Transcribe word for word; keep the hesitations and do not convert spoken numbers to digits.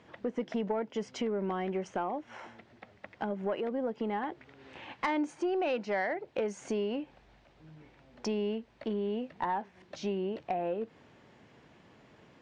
with the keyboard just to remind yourself of what you'll be looking at. And C major is C, D, E, F, G, A,